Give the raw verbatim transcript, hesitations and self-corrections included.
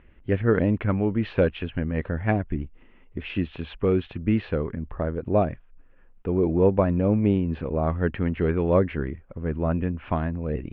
Yet her income will be such as may make her happy, if she is disposed to be so in private life, though it will by no means allow her to enjoy the luxury of a London fine lady.